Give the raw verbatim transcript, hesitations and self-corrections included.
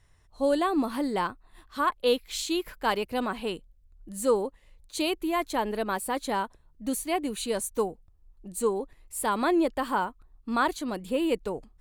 होला महल्ला हा एक शीख कार्यक्रम आहे, जो चेत या चांद्रमासाच्या दुसऱ्या दिवशी असतो, जो सामान्यतः मार्चमध्ये येतो.